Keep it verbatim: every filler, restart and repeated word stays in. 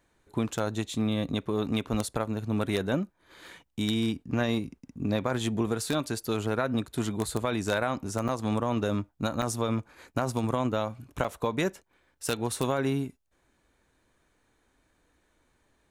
Kuńcza dzieci nie, niepo, niepełnosprawnych numer jeden. I naj, najbardziej bulwersujące jest to, że radni, którzy głosowali za, za nazwą, rondem, na, nazwą, nazwą Ronda Praw Kobiet, zagłosowali